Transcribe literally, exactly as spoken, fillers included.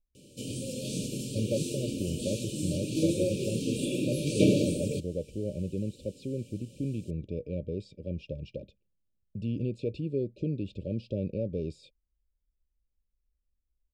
Am Samstag, den dreißigsten Mai zweitausendzwanzig, fand in der Brandenburger Tor eine Demonstration für die Kündigung der Airbase Ramstein statt. Die Initiative Kündigt Ramstein Airbase